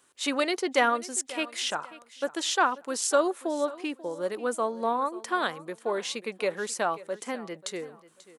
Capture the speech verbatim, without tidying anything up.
She went into Downes's cake shop, but the shop was so full of people that it was a long time before she could get herself attended to.